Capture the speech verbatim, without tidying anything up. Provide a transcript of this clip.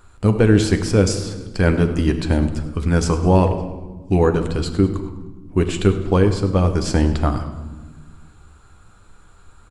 No better success attended the attempt of Nezahualcóyotl, Lord of Tezcuco, which took place about the same time.